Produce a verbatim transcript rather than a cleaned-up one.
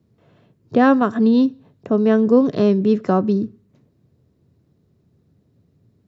Dal Makhani Tom Yam Goong and Beef Galbi